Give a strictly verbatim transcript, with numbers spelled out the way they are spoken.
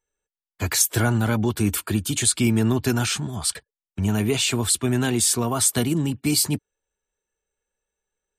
Как странно работает в критические минуты наш мозг. Мне навязчиво вспоминались слова старинной песни